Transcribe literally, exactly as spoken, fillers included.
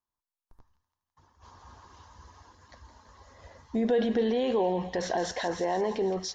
Über die Belegung des als Kaserne genutzten